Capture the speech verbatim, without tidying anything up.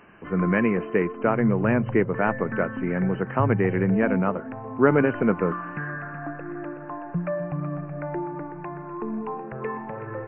and the many estates dotting the landscape of Apot.cn was accommodated in yet another, reminiscent of those